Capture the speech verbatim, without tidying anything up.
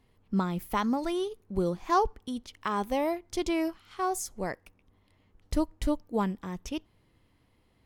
My family will help each other to do housework ทุกๆวันอาทิตย์